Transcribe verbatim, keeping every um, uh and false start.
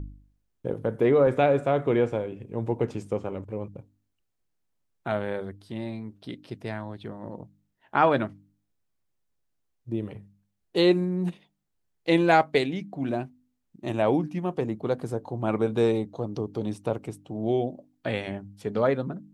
Eh, Pero te digo, está, estaba curiosa y un poco chistosa la pregunta. A ver, ¿quién, qué, qué te hago yo? Ah, bueno, Dime. en, en la película, en la última película que sacó Marvel de cuando Tony Stark estuvo eh, siendo Iron Man.